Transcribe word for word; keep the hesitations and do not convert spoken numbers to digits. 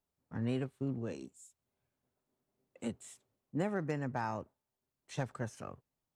our native food ways. It's never been about Chef Crystal.